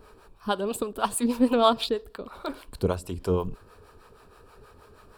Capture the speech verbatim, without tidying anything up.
Hádam som to asi vymenovala všetko. Ktorá z týchto